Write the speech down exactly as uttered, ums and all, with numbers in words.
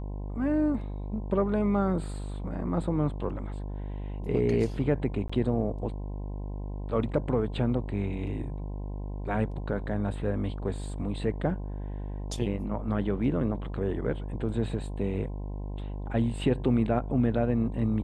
Eh, problemas, eh, más o menos problemas. Eh, Ok. Fíjate que quiero, o- ahorita aprovechando que la época acá en la Ciudad de México es muy seca, Sí. eh, no, no ha llovido y no creo que vaya a llover, entonces este, hay cierta humedad, humedad en, en mi